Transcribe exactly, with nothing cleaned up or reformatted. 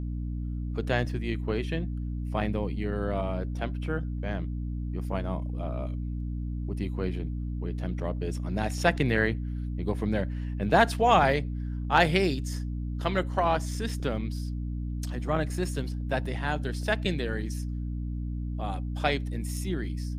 Put that into the equation. Find out your uh, temperature. Bam. You'll find out uh, with the equation where your temp drop is. On that secondary, you go from there. And that's why I hate coming across systems, hydronic systems, that they have their secondaries uh, piped in series.